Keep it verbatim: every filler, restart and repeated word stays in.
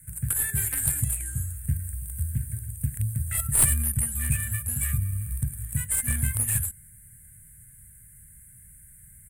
Ça me dérangera pas. Ça m'empêchera.